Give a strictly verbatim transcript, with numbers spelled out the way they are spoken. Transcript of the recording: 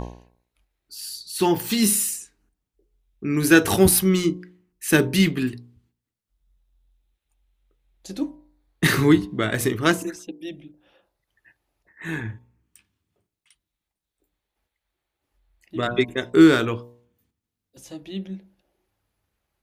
son fils nous a transmis sa Bible. C'est tout? Oui, bah c'est une phrase. C'est sa Bible. Bah avec Il- un E alors. Sa Bible.